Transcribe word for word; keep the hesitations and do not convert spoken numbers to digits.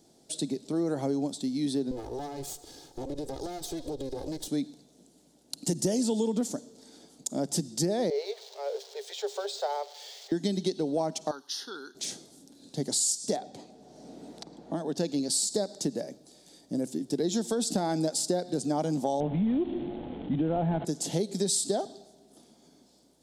to get through it or how he wants to use it in our life. Uh, we did that last week. We'll do that next week. Today's a little different. Uh, today, uh, if it's your first time, you're going to get to watch our church take a step. All right, we're taking a step today. And if today's your first time, that step does not involve you. You do not have to take this step.